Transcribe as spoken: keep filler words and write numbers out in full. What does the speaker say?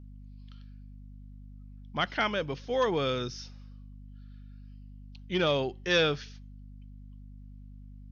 My comment before was, you know, if